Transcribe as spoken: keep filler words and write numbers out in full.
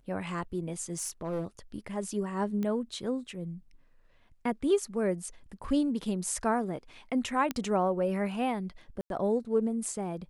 Your happiness is spoilt because you have no children." At these words the queen became scarlet and tried to draw away her hand, but the old woman said,